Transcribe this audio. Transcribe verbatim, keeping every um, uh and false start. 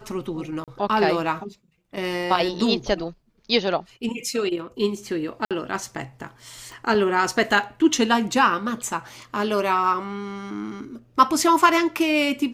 altro turno. Ok, Allora, eh, vai, inizia dunque, tu. Io ce l'ho. inizio io, inizio io. Allora, aspetta. Allora, aspetta, tu ce l'hai già, ammazza. Allora, mm, ma possiamo fare anche tipo